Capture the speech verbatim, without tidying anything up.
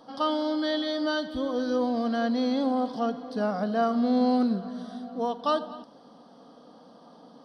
قوم لم تؤذونني وقد تعلمون وقد